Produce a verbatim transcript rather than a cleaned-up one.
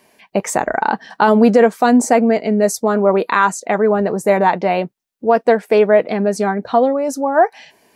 et cetera. Um, we did a fun segment in this one where we asked everyone that was there that day what their favorite Ambas yarn colorways were.